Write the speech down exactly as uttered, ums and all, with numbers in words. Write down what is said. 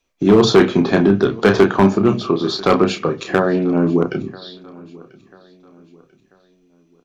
He also contended that better confidence was established by carrying no weapons.